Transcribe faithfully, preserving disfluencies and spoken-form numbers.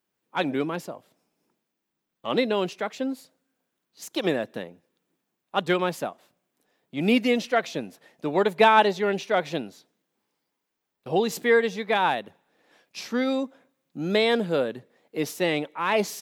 I can do it myself. I don't need no instructions. Just give me that thing. I'll do it myself. You need the instructions. The Word of God is your instructions. The Holy Spirit is your guide. True manhood is saying, I